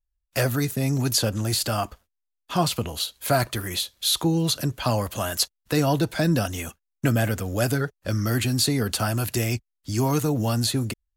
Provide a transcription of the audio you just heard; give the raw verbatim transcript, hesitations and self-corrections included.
everything would suddenly stop. Hospitals, factories, schools, and power plants, they all depend on you. No matter the weather, emergency, or time of day, you're the ones who get